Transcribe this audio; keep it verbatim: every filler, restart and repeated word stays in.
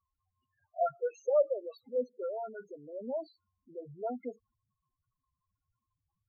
A pesar de los pies que eran los de menos, los blancos